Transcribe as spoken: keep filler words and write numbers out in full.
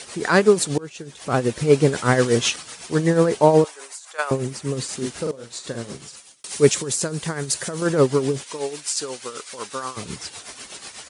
The idols worshipped by the pagan Irish were nearly all of them stones, mostly pillar stones, which were sometimes covered over with gold, silver, or bronze.